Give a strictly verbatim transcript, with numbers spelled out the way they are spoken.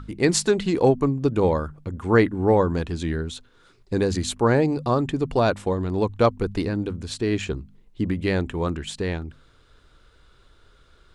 The instant he opened the door, a great roar met his ears, and as he sprang onto the platform and looked up at the end of the station, he began to understand.